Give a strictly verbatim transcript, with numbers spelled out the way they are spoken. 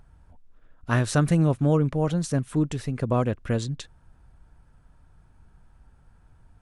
I have something of more importance than food to think about at present.